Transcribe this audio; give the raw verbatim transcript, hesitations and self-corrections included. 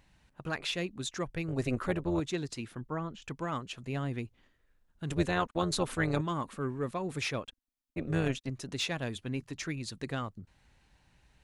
A black shape was dropping with incredible agility from branch to branch of the ivy, and without once offering a mark for a revolver shot, it merged into the shadows beneath the trees of the garden.